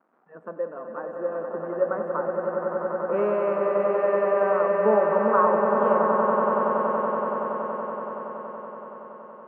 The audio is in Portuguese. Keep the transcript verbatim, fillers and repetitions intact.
Não saber não, mas a comida é mais fácil. É... Bom, vamos lá, o que é?